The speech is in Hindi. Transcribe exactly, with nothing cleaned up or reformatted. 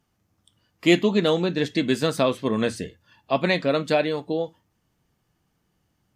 केतु की नवमी दृष्टि बिजनेस हाउस पर होने से अपने कर्मचारियों को